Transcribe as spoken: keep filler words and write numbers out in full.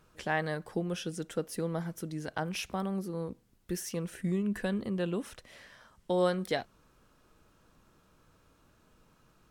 kleine komische Situation. Man hat so diese Anspannung so ein bisschen fühlen können in der Luft. Und ja,